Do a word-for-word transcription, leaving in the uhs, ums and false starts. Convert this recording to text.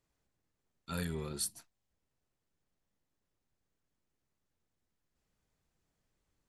ايوه يا اسطى.